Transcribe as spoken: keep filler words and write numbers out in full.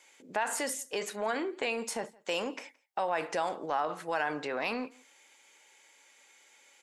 that's just, it's one thing to think, oh, I don't love what I'm doing.